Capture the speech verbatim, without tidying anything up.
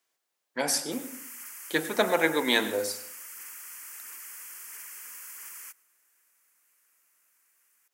¿Ah, sí? ¿Qué frutas me recomiendas?